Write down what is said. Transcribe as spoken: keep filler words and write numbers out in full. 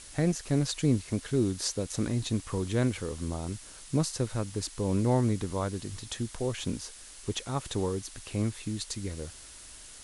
Hence Canestrini concludes that some ancient progenitor of man must have had this bone normally divided into two portions, which afterwards became fused together.